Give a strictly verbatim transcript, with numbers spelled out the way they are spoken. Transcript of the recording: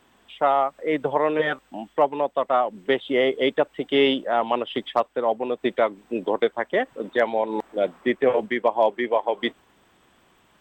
এই ধরনের প্রবণতাটা বেশি, এইটা থেকেই মানসিক স্বাস্থ্যের অবনতিটা ঘটে থাকে। যেমন দ্বিতীয় বিবাহ বিবাহ